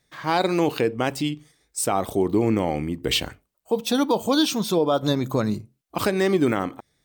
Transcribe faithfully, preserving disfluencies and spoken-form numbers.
هر نوع خدمتی سرخورده و ناامید بشن. خب چرا با خودشون صحبت نمی کنی؟ آخه نمیدونم.